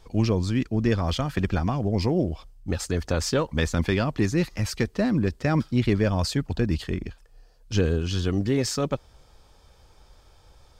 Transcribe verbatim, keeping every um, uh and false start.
Aujourd'hui, au Dérangeant, Philippe Lamarre, bonjour. Merci de l'invitation. Bien, ça me fait grand plaisir. Est-ce que tu aimes le terme irrévérencieux pour te décrire? Je, j'aime bien ça.